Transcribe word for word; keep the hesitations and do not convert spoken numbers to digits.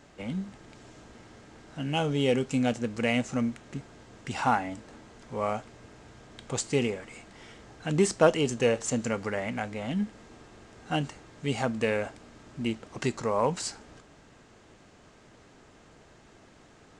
And now we are looking at the brain from be behind or posteriorly. And this part is the central brain again. And we have the, the optic lobes.